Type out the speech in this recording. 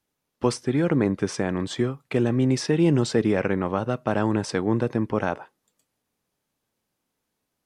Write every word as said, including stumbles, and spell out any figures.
Posteriormente se anunció que la miniserie no sería renovada para una segunda temporada.